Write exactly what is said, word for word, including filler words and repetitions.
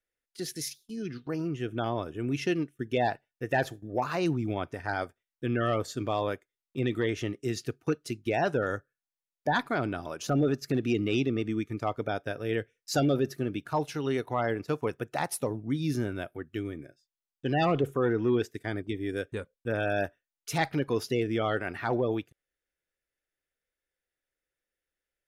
just this huge range of knowledge. And we shouldn't forget that that's why we want to have the neurosymbolic integration, is to put together background knowledge. Some of it's going to be innate, and maybe we can talk about that later. Some of it's going to be culturally acquired and so forth, but that's the reason that we're doing this. So now I'll defer to Louis to kind of give you the, yeah. the technical state of the art on how well we can.